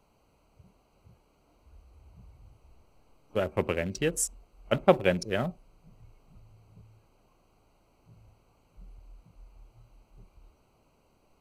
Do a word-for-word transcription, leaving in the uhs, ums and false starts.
So, er verbrennt jetzt. Wann verbrennt er?